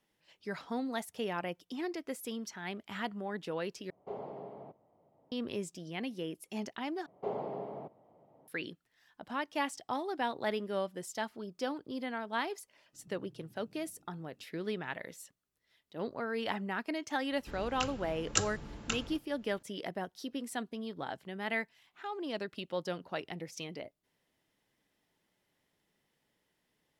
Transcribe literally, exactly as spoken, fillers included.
your home less chaotic, and at the same time, add more joy to your. My name is Deanna Yates, and I'm the Free, a podcast all about letting go of the stuff we don't need in our lives so that we can focus on what truly matters. Don't worry, I'm not going to tell you to throw it all away or make you feel guilty about keeping something you love, no matter how many other people don't quite understand it.